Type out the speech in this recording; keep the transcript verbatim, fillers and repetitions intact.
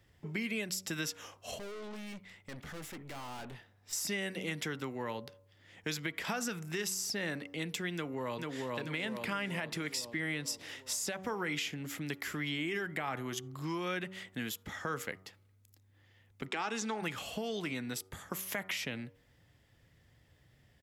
obedience to this holy and perfect God, sin entered the world. It was because of this sin entering the world, the world that the mankind world, had to experience separation from the Creator God who was good and who was perfect. But God isn't only holy in this perfection,